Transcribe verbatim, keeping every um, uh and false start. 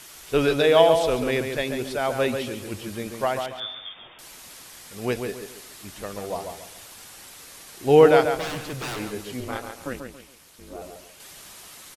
so that they also may obtain the salvation which is in Christ, and with it eternal life. Lord, I thank you today that you might preach.